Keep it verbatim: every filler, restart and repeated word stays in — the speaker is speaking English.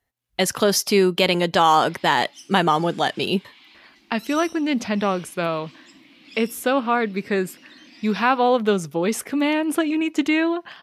as close to getting a dog that my mom would let me. I feel like with Nintendogs, though, it's so hard because you have all of those voice commands that you need to do.